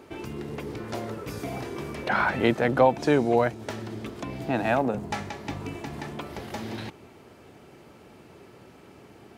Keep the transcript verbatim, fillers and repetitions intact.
God, he ate that gulp too, boy. He inhaled it.